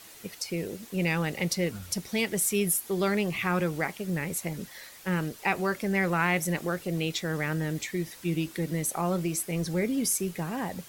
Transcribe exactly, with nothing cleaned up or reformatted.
too, you know, and, and to, to plant the seeds, learning how to recognize him um, at work in their lives and at work in nature around them, truth, beauty, goodness, all of these things. Where do you see God